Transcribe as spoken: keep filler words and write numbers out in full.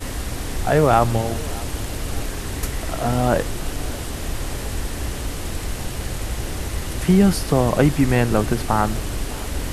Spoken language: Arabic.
ايوه يا عم اهو. آه في يا اسطى اي بي مان لو تسمع عنه.